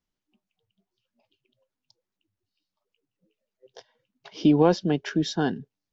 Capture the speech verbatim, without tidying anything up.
He was my true son.